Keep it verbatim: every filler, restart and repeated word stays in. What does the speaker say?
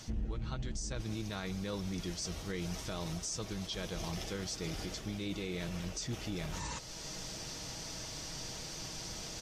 one hundred seventy-nine millimeters of rain fell in southern Jeddah on Thursday between eight A M and two P M